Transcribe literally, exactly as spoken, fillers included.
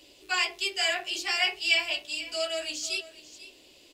बात की तरफ इशारा किया है कि दोनों ऋषि